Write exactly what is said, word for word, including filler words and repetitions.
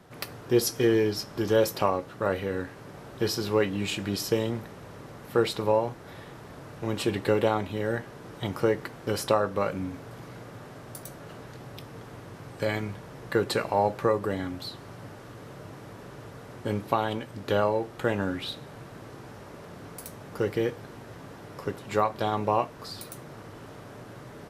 This is the desktop right here. This is what you should be seeing. First of all, I want you to go down here and click the start button. Then go to all programs. Then find Dell printers. Click it. Click the drop down box.